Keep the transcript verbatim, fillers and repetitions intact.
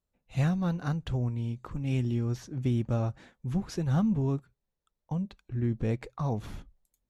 Hermann Anthony Cornelius Weber wuchs in Hamburg und Lübeck auf.